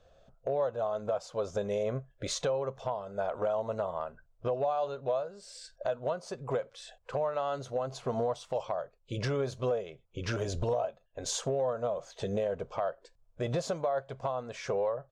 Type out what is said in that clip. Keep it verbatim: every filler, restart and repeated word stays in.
Auradon thus was the name bestowed upon that realm anon. Though wild it was, at once it gripped Torinon's once remorseful heart. He drew his blade, he drew his blood, and swore an oath to ne'er depart. They disembarked upon the shore,